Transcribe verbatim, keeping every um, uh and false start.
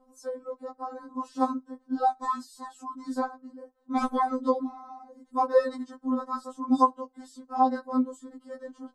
Cielo che appare angosciante, la tassa sul disabile, ma quando mai va bene che c'è pure la tassa sul morto che si paga quando si richiede